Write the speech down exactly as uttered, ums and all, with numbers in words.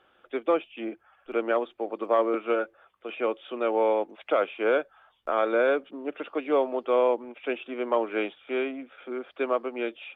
aktywności, które miał, spowodowały, że to się odsunęło w czasie, ale nie przeszkodziło mu to w szczęśliwym małżeństwie i w, w tym, aby mieć